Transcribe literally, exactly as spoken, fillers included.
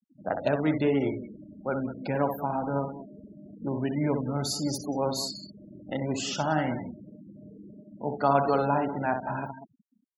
That every day when we get up, Father, you renew your mercies to us and you shine, oh God, your light in our path.